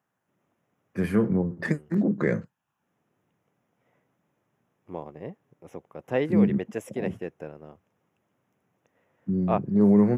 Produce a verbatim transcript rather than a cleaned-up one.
でしょ？もう天国やん。まあね、そっか、タイ料理めっちゃ好きな人やったらな。うん、あ、いや俺